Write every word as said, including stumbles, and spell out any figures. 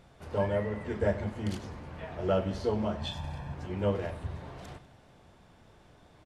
Don't ever get that confused. I love you so much. You know that.